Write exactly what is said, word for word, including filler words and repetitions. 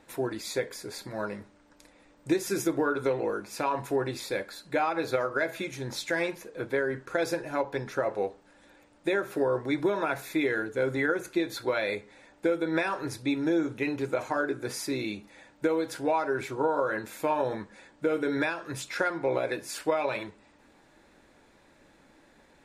forty-six this morning. This is the word of the Lord, Psalm forty-six. God is our refuge and strength, a very present help in trouble. Therefore we will not fear, though the earth gives way, though the mountains be moved into the heart of the sea, though its waters roar and foam, though the mountains tremble at its swelling.